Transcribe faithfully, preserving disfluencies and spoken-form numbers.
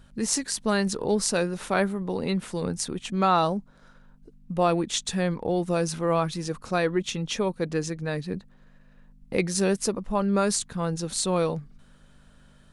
This explains also the favourable influence which marl, by which term all those varieties of clay rich in chalk are designated, exerts upon most kinds of soil.